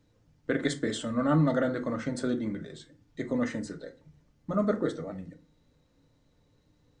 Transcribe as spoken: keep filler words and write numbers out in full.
perché spesso non hanno una grande conoscenza dell'inglese e conoscenze tecniche, ma non per questo vanno ignorati.